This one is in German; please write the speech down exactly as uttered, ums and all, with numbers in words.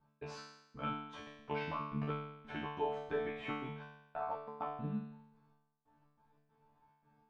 Desmond Buschmann, Philosoph David Hume,